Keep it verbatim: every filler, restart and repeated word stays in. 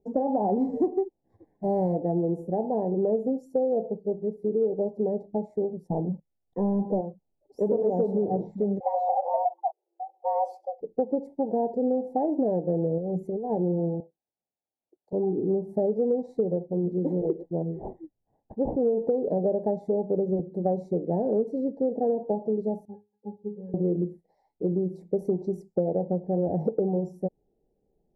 Trabalho. É, dá menos trabalho, mas não sei, é porque eu prefiro, eu gosto mais de cachorro, sabe? Ah, tá. Eu Sei, também eu sou acho, do, acho, do time de acho que, porque, tipo, o gato não faz nada, né? Sei lá, não, como- não fede nem cheira, como diz o outro, mas, tipo assim, não tem, agora cachorro, por exemplo, tu vai chegar, antes de tu entrar na porta, ele já sabe que tá cuidando, ele, ele, tipo assim, te espera com aquela emoção.